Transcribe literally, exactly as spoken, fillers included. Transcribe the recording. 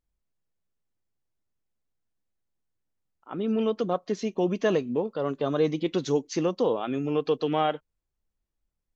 আমি মূলত ভাবতেছি কবিতা লিখবো, কারণ কি আমার এদিকে একটু ঝোঁক ছিল, তো আমি মূলত তোমার